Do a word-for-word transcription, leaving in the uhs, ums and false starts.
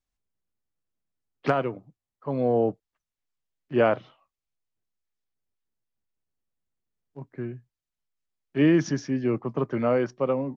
Claro, como piar. Ok. Sí, sí, sí, yo contraté una vez para un-